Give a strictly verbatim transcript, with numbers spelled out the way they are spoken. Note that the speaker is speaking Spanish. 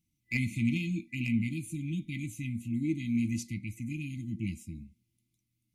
En general, el embarazo no parece influir en la discapacidad a largo plazo.